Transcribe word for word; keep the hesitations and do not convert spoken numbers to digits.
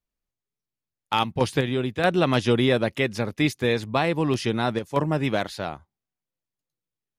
Amb posterioritat, la majoria d'aquests artistes va evolucionar de forma diversa.